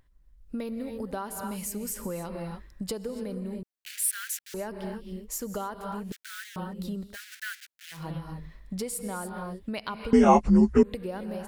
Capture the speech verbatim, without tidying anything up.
ਮੈਨੂੰ ਉਦਾਸ ਮਹਿਸੂਸ ਹੋਇਆ ਜਦੋਂ ਮੈਨੂੰ ਅਹਿਸਾਸ ਹੋਇਆ ਕਿ ਸੁਗਾਤ ਦੀ ਦੁਕਾਨ ਦੀਆਂ ਕੀਮਤਾਂ ਵਧਾ ਦਿੱਤੀਆਂ ਹਨ, ਜਿਸ ਨਾਲ ਮੈਂ ਆਪਣੇ ਆਪ ਨੂੰ ਟੁੱਟ ਗਿਆ ਮਹਿਸੂਸ